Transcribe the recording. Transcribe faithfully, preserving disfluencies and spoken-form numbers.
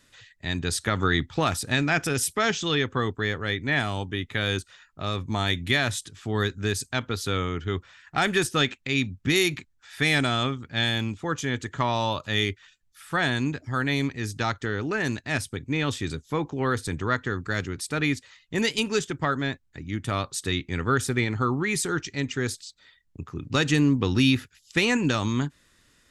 and Discovery Plus. And that's especially appropriate right now because of my guest for this episode, who I'm just like a big fan of and fortunate to call a friend. Her name is Doctor Lynn S. McNeil. She's a folklorist and director of graduate studies in the English department at Utah State University, and her research interests include legend, belief, fandom,